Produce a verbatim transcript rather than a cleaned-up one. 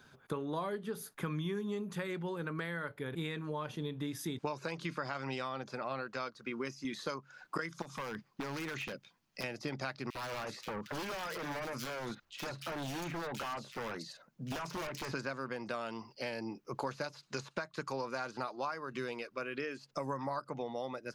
the largest communion table in America in Washington, D C Well, thank you for having me on. It's an honor, Doug, to be with you. So grateful for your leadership, and it's impacted my life. So we are in one of those just unusual God stories. Nothing like this has ever been done. And of course, that's the spectacle of that is not why we're doing it, but it is a remarkable moment that's